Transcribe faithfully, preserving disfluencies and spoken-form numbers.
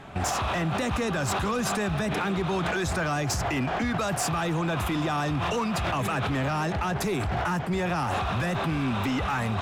Entdecke das größte Wettangebot Österreichs in über zweihundert Filialen und auf Admiral punkt at. Admiral, wetten wie ein